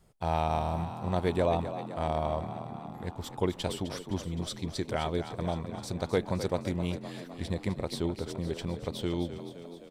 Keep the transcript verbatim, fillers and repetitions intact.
a ona věděla, a, jako kolik času už plus minus s kým si trávit. Já mám, jsem takový konzervativní, když s někým pracuju, tak s ním většinou pracuju